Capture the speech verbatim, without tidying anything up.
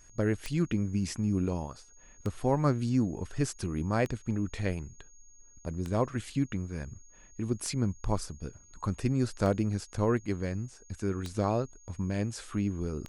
By refuting these new laws, the former view of history might have been retained, but without refuting them, it would seem impossible to continue studying historic events as a result of man's free will.